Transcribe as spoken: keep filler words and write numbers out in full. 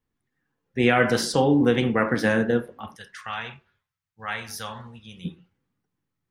They are the sole living representative of the tribe Rhizomyini.